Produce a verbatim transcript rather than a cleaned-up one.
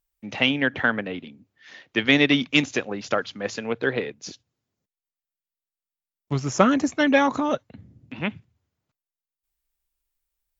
Contain or terminating. Divinity instantly starts messing with their heads. Was the scientist named Alcott? Mm-hmm.